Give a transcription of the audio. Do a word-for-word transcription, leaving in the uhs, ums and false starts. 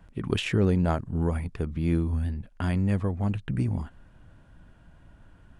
It was surely not right of you, and I never wanted to be one.